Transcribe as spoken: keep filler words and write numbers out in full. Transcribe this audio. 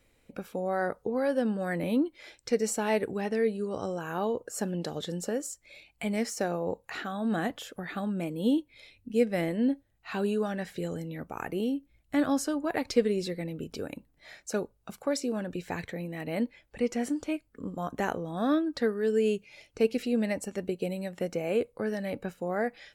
before or the morning to decide whether you will allow some indulgences, and if so, how much or how many, given how you want to feel in your body, and also what activities you're going to be doing. So of course you want to be factoring that in, but it doesn't take lo- that long to really take a few minutes at the beginning of the day or the night before